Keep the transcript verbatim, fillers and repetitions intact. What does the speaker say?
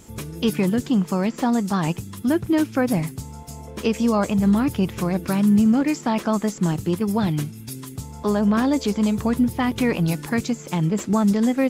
If you're looking for a solid bike, look no further. If you are in the market for a brand new motorcycle, this might be the one. Low mileage is an important factor in your purchase, and this one delivers